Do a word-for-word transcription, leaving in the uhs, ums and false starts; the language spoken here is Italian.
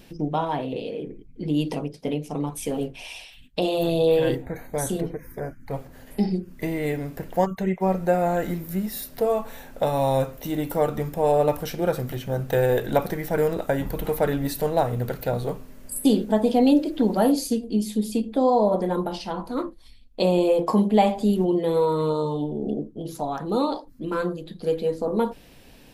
Cuba e lì trovi tutte le informazioni. Ok, E perfetto, sì. perfetto. Mhm. E per quanto riguarda il visto, eh, ti ricordi un po' la procedura? Semplicemente la potevi fare on- hai potuto fare il visto online per caso? Sì, praticamente tu vai si- sul sito dell'ambasciata, e completi un, uh, un form, mandi tutte le tue informazioni